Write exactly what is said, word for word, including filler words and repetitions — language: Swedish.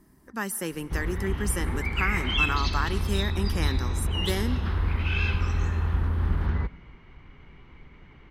By saving thirty-three percent with Prime on all body care and candles. Then